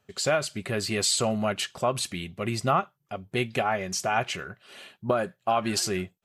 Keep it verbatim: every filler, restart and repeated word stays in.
success because he has so much club speed, but he's not a big guy in stature. But obviously